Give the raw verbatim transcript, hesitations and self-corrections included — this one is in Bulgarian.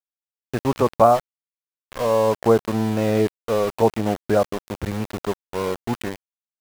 се случва това, а, което не е готино обстоятелство при никакъв а, случай.